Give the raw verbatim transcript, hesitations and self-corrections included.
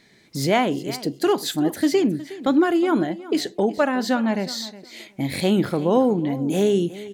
Zij is de trots van het gezin, want Marianne is operazangeres. En geen gewone, nee,